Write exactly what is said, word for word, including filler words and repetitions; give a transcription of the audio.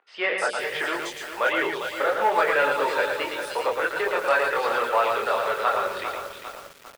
అధ్యక్షుడు మరియు ప్రథమ మహిళలతో కలిసి ఒక ప్రత్యేక కార్యక్రమంలో పాల్గొన్న ప్రధానమంత్రి